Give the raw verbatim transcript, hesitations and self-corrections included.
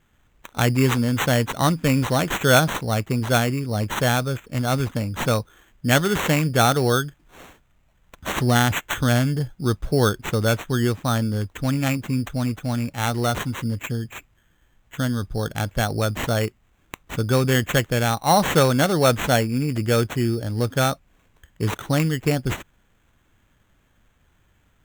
ideas and insights on things like stress, like anxiety, like Sabbath, and other things. So neverthesame.org slash trend report. So that's where you'll find the twenty nineteen twenty twenty Adolescence in the Church Trend Report at that website. So go there and check that out. Also, another website you need to go to and look up is Claim Your Campus.